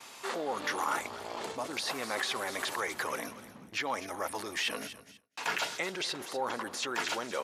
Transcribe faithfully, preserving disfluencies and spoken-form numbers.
or dry. Mother C M X ceramic spray coating. Join the revolution. Andersen four hundred series window.